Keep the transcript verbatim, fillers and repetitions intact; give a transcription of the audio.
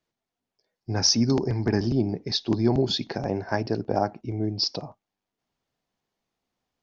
Nacido en Berlín, estudió música en Heidelberg y Münster.